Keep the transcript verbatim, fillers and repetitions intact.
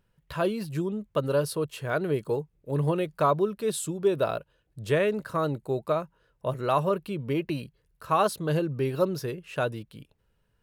अट्ठाईस जून पंद्रह सौ छियानवे को, उन्होंने काबुल के सूबेदार जैन खान कोका और लाहौर की बेटी खास महल बेग़म से शादी की।